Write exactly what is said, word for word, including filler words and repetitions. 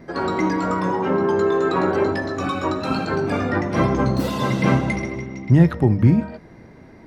Μια εκπομπή